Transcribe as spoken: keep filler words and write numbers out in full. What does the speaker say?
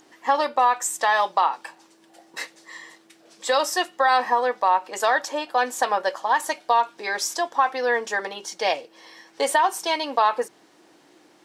Hellerbach style Bach. Josef Brauheller Bock is our take on some of the classic Bock beers still popular in Germany today. This outstanding Bock is